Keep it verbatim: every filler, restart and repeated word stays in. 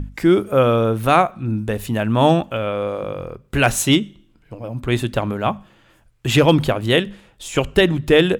que euh, va ben, finalement euh, placer, on va employer ce terme-là, Jérôme Kerviel sur tel ou tel